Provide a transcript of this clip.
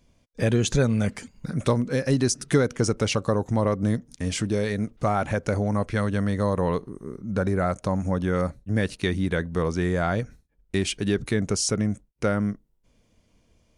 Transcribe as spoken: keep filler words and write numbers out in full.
erős trendnek? Nem tudom, egyrészt következetes akarok maradni, és ugye én pár hete, hónapja ugye még arról deliráltam, hogy megy ki a hírekből az á i, és egyébként ez szerintem